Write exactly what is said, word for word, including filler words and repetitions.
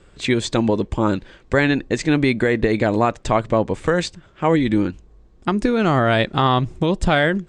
you have stumbled upon. Brandon, it's going to be a great day. Got a lot to talk about. But first, how are you doing? I'm doing all right. Um, a little tired.